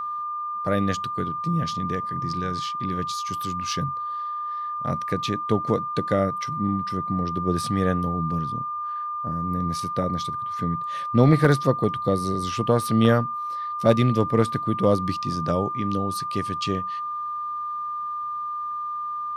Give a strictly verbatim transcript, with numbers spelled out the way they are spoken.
прави нещо, което ти нямаш ни идея как да излязеш или вече се чувстваш душен. А, така че толкова така човек може да бъде смирен много бързо. А, не, не се стават нещата като филмите. Много ми харесва това, което каза, защото аз самия, това е един от въпросите, които аз бих ти задал и много се кефя, че